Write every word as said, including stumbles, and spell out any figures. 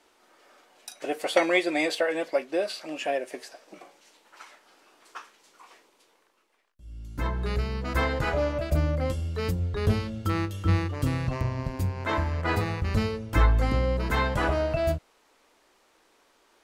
But if for some reason they start ending up like this, I'm going to show you how to fix that.